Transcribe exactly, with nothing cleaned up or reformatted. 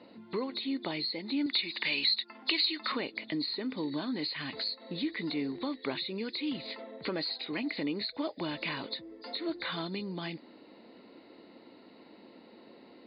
Brought to you by Zendium Toothpaste. Gives you quick and simple wellness hacks you can do while brushing your teeth. From a strengthening squat workout to a calming mind.